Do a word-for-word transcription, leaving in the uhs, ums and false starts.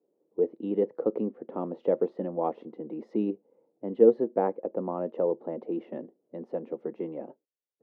with Edith cooking for Thomas Jefferson in Washington, D C, and Joseph back at the Monticello plantation in Central Virginia.